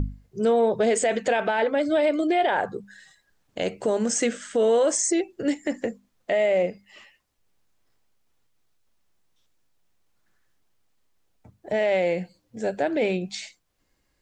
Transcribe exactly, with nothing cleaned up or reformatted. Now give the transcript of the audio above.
não recebe trabalho, mas não é remunerado. É como se fosse. É, é, exatamente.